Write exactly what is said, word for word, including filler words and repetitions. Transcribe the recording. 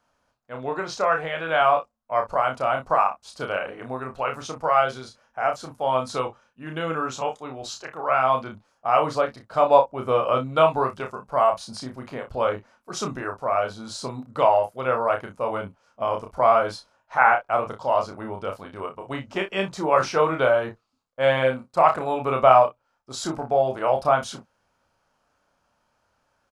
And we're going to start handing out our primetime props today. And we're going to play for some prizes, have some fun. So you Nooners hopefully will stick around. And I always like to come up with a, a number of different props and see if we can't play for some beer prizes, some golf, whatever I can throw in uh, the prize hat out of the closet. We will definitely do it. But we get into our show today and talking a little bit about the Super Bowl, the all-time Super Bowl.